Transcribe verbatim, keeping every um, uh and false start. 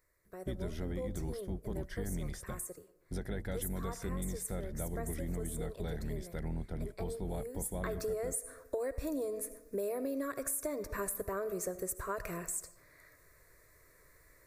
I državi i društvu poručuje ministar. Za kraj kažemo da se ministar Davor Božinović, dakle ministar unutarnjih poslova, pohvalio ideas or opinions may or may not extend past the boundaries of this podcast.